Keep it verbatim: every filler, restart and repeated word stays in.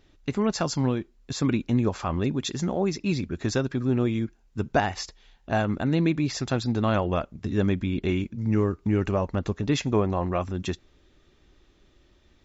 If you want to tell someone, somebody in your family, which isn't always easy because they're the people who know you the best, um, and they may be sometimes in denial that there may be a neuro, neurodevelopmental condition going on rather than just